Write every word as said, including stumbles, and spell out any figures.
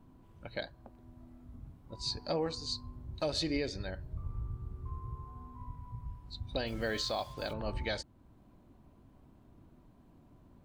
Okay. Let's see. Oh, where's this? Oh, the C D is in there. It's playing very softly. I don't know if you guys...